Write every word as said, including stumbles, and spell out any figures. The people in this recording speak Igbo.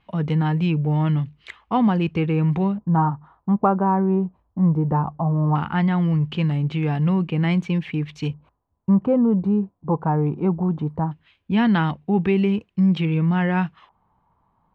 ọdịnala Igbo ọnụ. Ọ malitere mbụ na mpaghara ndịda ọwụwa anyanwụ nke Naịjirịa n'oge nineteen fifty. Nke n'ụdị bụkarị egwu jita ya na obere njirimara